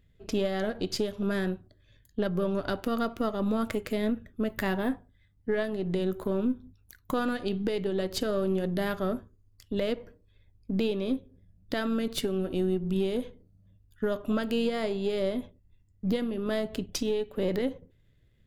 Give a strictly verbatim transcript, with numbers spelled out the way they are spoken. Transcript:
Tyero i cik man labongo apokapoka mo keken me kaka rangi del kom kono i bedo laco nyo dako leb dini tam me cungo i wi biye ruk ma gia iye jami ma kitye kwede.